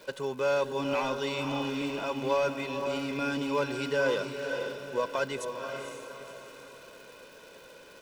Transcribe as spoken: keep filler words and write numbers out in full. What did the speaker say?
باب عظيم من أبواب الإيمان والهداية. وقد